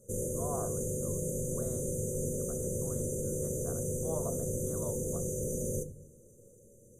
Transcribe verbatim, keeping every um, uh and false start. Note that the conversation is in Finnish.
Carlitos Way, joka siis tuli yhdeksän kolme elokuva.